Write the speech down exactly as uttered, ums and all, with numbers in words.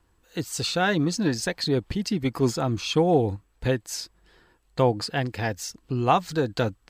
It's a shame, isn't it? It's actually a pity because I'm sure pets, dogs and cats loved it. That